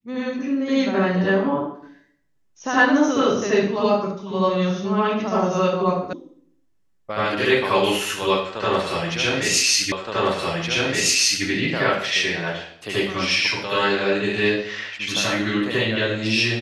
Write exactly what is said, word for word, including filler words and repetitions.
Mümkün değil bence ama sen nasıl sev kulaklık kullanıyorsun? Hangi tarzda kulaklık? Ben direkt kablosuz kulaklıktan atarayacağım. Eskisi gibi kulaklıktan atarayacağım. Eskisi gibi değil ki artık şeyler. Teknoloji çok daha ilerledi. Şimdi sen gürültü engelleyici